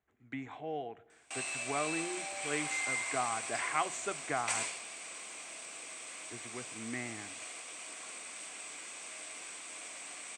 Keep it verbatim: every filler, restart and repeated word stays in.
Behold, the dwelling place of God, the house of God, is with man.